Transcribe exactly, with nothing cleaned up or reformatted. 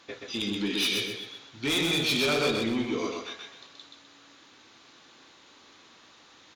e invece venne girata a New York.